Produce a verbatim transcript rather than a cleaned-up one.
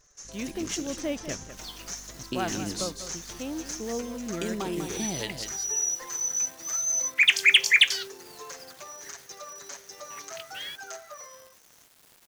Do you think she will take him? While he spoke, he came slowly near in my head.